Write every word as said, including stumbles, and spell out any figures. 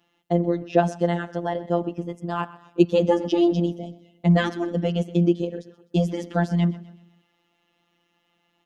And we're just going to have to let it go because it's not, it can't, doesn't change anything. And that's one of the biggest indicators. Is this person in